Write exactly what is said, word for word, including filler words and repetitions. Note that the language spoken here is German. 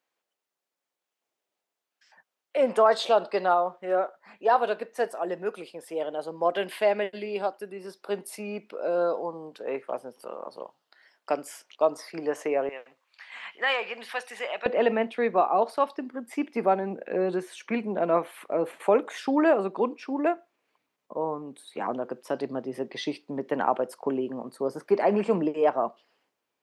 In Deutschland, genau, ja. Ja, aber da gibt's jetzt alle möglichen Serien. Also Modern Family hatte dieses Prinzip, äh, und ich weiß nicht, also ganz, ganz viele Serien. Na ja, jedenfalls diese Abbott Elementary war auch so auf dem Prinzip. Die waren in, äh, das spielt in einer F- äh, Volksschule, also Grundschule. Und ja, und da gibt's halt immer diese Geschichten mit den Arbeitskollegen und so. Also es geht eigentlich um Lehrer.